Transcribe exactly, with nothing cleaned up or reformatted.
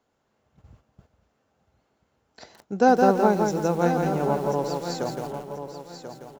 Да, давай, задавай мне вопрос, все.